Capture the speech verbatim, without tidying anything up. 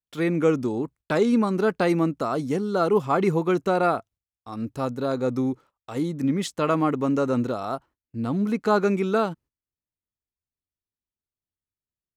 ಟ್ರೇನ್ಗಳ್ದು time ಅಂದ್ರ time ಅಂತ ಎಲ್ಲಾರೂ ಹಾಡಿ ಹೊಗಳ್ತಾರ, ಅಂಥಾದ್ರಾಗ್ ಅದು ಐದ್ ನಿಮಿಷ್ ತಡಾಮಾಡ್ ಬಂದದಂದ್ರ ನಂಬ್ಲಿಕ್ಕಾಗಂಗಿಲ್ಲ.